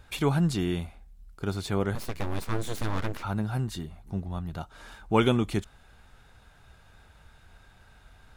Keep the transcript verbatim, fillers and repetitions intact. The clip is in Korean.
필요한지, 그래서 재활을 했을 경우에 선수 생활은 가능한지 궁금합니다. 월간 루키의